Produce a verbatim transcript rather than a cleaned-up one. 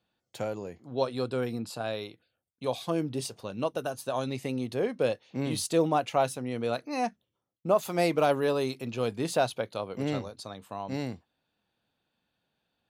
Totally. What you're doing in, say, your home discipline. Not that that's the only thing you do, but mm. you still might try something new and be like, yeah, not for me, but I really enjoyed this aspect of it, which mm. I learned something from. Mm.